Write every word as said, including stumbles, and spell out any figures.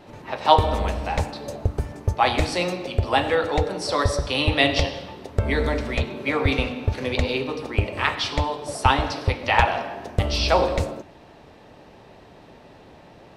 have helped them with that. By using the Blender open source game engine, we are going to read, we are reading, going to be able to read actual scientific data and show it